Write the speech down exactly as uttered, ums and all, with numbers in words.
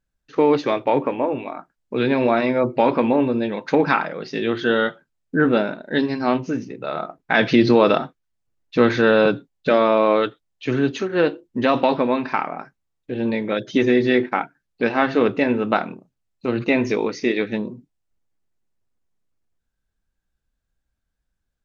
说我喜欢宝可梦嘛，我最近玩一个宝可梦的那种抽卡游戏，就是日本任天堂自己的 I P 做的，就是叫就是就是你知道宝可梦卡吧，就是那个 T C G 卡，对，它是有电子版的，就是电子游戏，就是你